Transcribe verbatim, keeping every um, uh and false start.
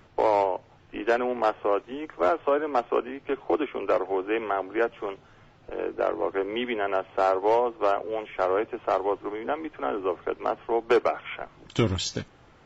با دیدن اون مصادیق و سایر مصادیقی که خودشون در حوزه مأموریتشون در واقع میبینن از سرباز و اون شرایط سرباز رو میبینن، میتونن اضافه خدمت رو ببخشن. درسته.